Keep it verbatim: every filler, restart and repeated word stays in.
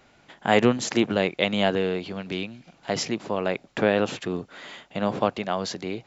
I don't sleep like any other human being. I sleep for like twelve to you know fourteen hours a day.